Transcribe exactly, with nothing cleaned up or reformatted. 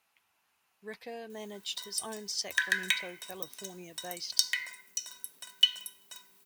Ricker managed his own Sacramento, California base.